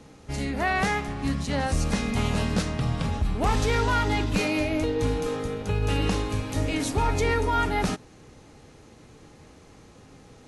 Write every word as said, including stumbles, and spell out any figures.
To her, you're just a name. What you wanna give is what you wanna